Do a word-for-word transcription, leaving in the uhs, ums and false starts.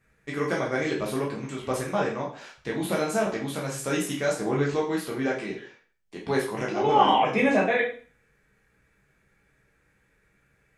Y creo que a McDaniel le pasó lo que a muchos pasan en Madden, ¿no? Te gusta lanzar, te gustan las estadísticas, te vuelves loco y se te olvida que, que puedes correr la bola No, tienes a libremente. Derek